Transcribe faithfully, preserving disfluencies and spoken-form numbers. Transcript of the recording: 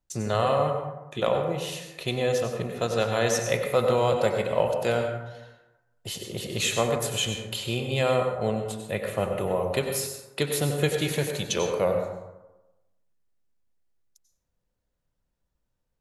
Na, glaube ich. Kenia ist auf jeden Fall sehr heiß. Ecuador, da geht auch der. Ich, ich, ich schwanke zwischen Kenia und Ecuador. Gibt's, gibt's einen fünfzig fünfzig Joker?